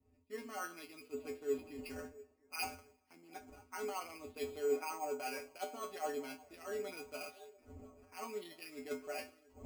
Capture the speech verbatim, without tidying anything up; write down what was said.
here's my argument against the Sixers' future. I, I mean, I'm out on the Sixers. I don't want to bet it. That's not the argument. The argument is this. I don't think you're getting a good price.